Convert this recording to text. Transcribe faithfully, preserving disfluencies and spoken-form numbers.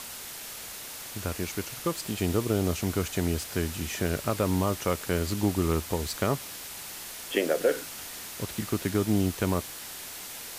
Dariusz Wieczorkowski, dzień dobry. Naszym gościem jest dziś Adam Malczak z Google Polska. Dzień dobry. Od kilku tygodni temat